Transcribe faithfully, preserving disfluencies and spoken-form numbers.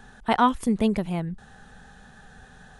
I often think of him.